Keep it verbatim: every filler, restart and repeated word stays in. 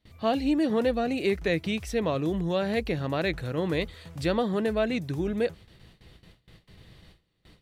हाल ही में होने वाली एक तहकीक से मालूम हुआ है कि हमारे घरों में जमा होने वाली धूल में